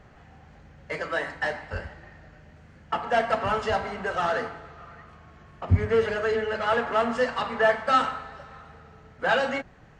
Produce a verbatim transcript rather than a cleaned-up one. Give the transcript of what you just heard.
ඒක තමයි ඇත්ත. අපි දැක්ක ප්‍රංශේ අපි ඉන්න කාලේ අපි විදේශගත ඉන්න කාලේ ප්‍රංශේ අපි දැක්ක වැරදි